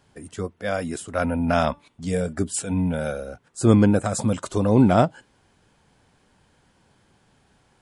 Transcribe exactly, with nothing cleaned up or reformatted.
ኢትዮጵያ የሱዳንና የግብጽን ስምምነት አስመልክቶ ነውና